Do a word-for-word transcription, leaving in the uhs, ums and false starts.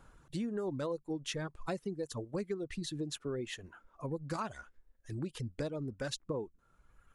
Do you know, Melek, old chap, I think that's a regular piece of inspiration. A regatta, and we can bet on the best boat.